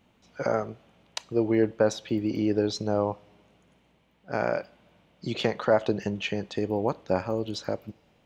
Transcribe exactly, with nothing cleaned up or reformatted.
um, the weird best PvE. There's no, uh, you can't craft an enchant table. What the hell just happened?